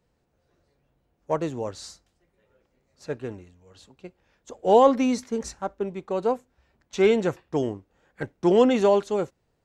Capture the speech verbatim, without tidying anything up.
What is worse? Second is worse. Okay. So, all these things happen because of change of tone, and tone is also a